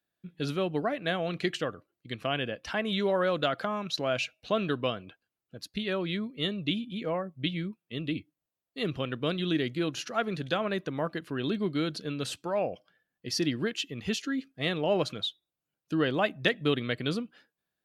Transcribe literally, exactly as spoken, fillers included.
is available right now on Kickstarter. You can find it at tinyurl.com slash plunderbund. That's P L U N D E R B U N D. In Plunderbund, you lead a guild striving to dominate the market for illegal goods in the Sprawl, a city rich in history and lawlessness. Through a light deck-building mechanism,